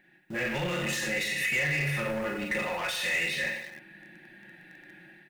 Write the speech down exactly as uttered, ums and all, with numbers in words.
Wij wolle dus reservering foar oare wike ôfsizze.